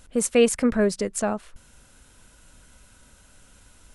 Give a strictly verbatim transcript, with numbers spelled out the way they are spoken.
His face composed itself.